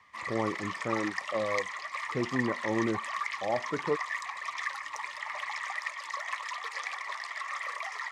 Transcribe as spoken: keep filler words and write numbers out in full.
point in terms of taking the onus off the coach.